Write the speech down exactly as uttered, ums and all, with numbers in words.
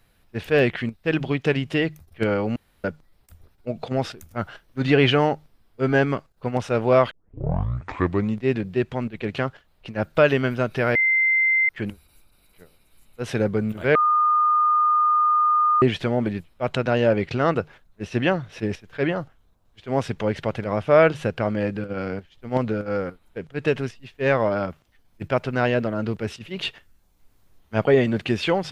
C'est fait avec une telle brutalité que au moins, on, a- on commence, enfin, nos dirigeants eux-mêmes commencent à avoir une très bonne idée de dépendre de quelqu'un qui n'a pas les mêmes intérêts que nous. Donc, euh, ça, c'est la bonne Ouais. nouvelle. Et justement, bah, des partenariats avec l'Inde, et c'est bien, c'est c'est très bien. Justement, c'est pour exporter les Rafales, ça permet de justement de euh, peut-être aussi faire euh, des partenariats dans l'Indo-Pacifique. Mais après, il y a une autre question,